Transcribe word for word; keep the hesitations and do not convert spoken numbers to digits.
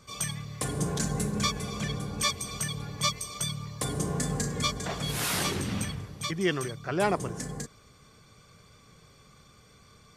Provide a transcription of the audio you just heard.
இது என்னுடைய கல்யாண பரிசு.